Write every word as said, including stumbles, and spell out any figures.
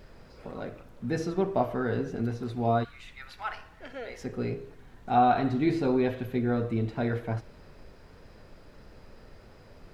For like, this is what buffer is, and this is why you should give us money, mm-hmm. basically. Uh, and to do so, we have to figure out the entire festival.